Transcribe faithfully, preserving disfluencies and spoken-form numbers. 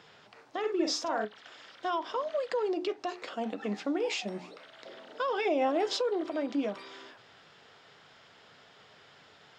That'd be a start. Now, how are we going to get that kind of information? Oh, hey, I have sort of an idea.